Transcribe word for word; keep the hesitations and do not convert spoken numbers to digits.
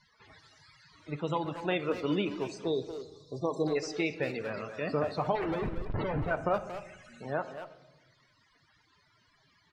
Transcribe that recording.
Because all the flavour of the leek will still, it's not going to escape anywhere, okay? So that's a whole leek, salt and pepper. Yeah.